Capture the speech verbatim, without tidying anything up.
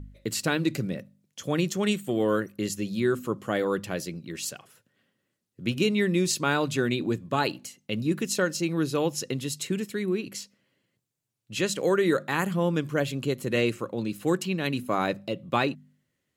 It's time to commit. twenty twenty-four is the year for prioritizing yourself. Begin your new smile journey with Byte, and you could start seeing results in just two to three weeks. Just order your at-home impression kit today for only fourteen ninety-five at Byte.